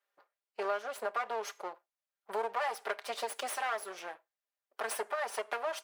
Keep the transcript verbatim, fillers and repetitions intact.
и ложусь на подушку. Вырубаюсь практически сразу же. Просыпаюсь от того, что